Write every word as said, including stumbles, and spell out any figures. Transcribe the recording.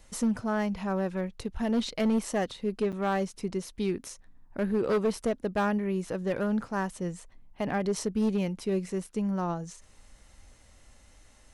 disinclined, however, to punish any such who give rise to disputes, or who overstep the boundaries of their own classes and are disobedient to existing laws.